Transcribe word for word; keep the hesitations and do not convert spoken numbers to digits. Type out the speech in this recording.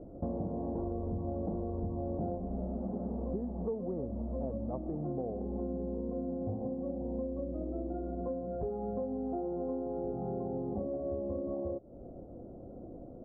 'Tis the wind and nothing more.